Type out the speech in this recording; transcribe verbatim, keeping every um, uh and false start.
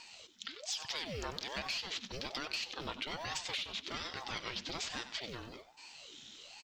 Zudem nahm die Mannschaft in der deutschen Amateurmeisterschaft teil in der Erreichung des Halbfinale.